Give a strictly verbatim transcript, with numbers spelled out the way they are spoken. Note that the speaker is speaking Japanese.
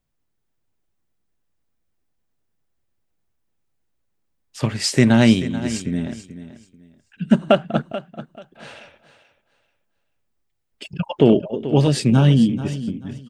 それしてないですね。聞いたこと、私ないですね。